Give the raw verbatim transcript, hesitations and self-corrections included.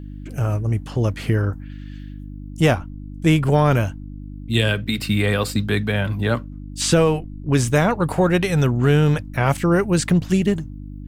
Uh, let me pull up here. Yeah, the Iguana. Yeah, B T A L C Big Band. Yep. So was that recorded in the room after it was completed?